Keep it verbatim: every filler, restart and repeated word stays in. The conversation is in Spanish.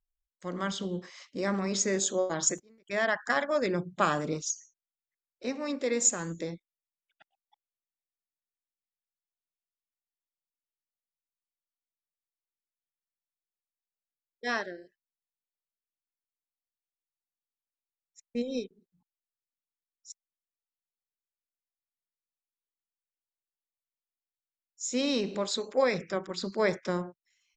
formar su, digamos, irse de su hogar, se tiene que quedar a cargo de los padres. Es muy interesante. Claro, sí, sí, por supuesto, por supuesto.